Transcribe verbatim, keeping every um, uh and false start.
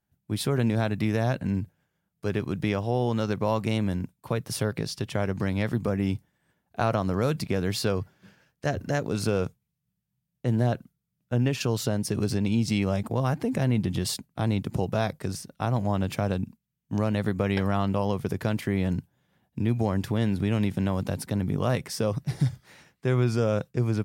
we sort of knew how to do that, and but it would be a whole another ball game and quite the circus to try to bring everybody out on the road together. So that that was a in that initial sense, it was an easy like, well, I think I need to just I need to pull back because I don't want to try to run everybody around all over the country, and newborn twins, we don't even know what that's going to be like. So there was a it was a